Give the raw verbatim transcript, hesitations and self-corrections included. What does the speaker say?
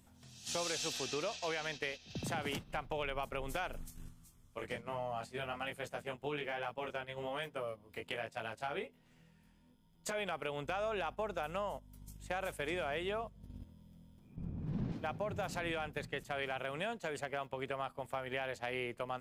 sobre su futuro. Obviamente Xavi tampoco le va a preguntar, porque no ha sido una manifestación pública de Laporta en ningún momento que quiera echar a Xavi. Xavi no ha preguntado, Laporta no se ha referido a ello. Laporta ha salido antes que Xavi la reunión, Xavi se ha quedado un poquito más con familiares ahí tomando